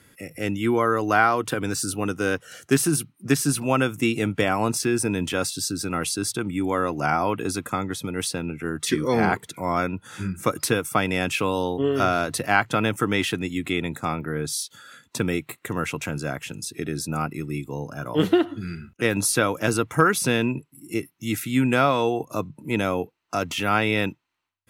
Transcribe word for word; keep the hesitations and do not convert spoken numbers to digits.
and you are allowed to, I mean, this is one of the, this is, this is one of the imbalances and injustices in our system. You are allowed as a congressman or senator to, to act on, mm. f- to financial, mm. uh, to act on information that you gain in Congress to make commercial transactions. It is not illegal at all. mm. And so as a person, it, if you know, a, you know, a giant